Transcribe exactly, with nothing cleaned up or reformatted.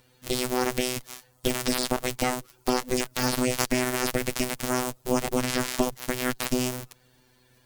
Do you wanna be? If this is what we do, but we, as we experience, we begin to grow. What, what is your hope for your team?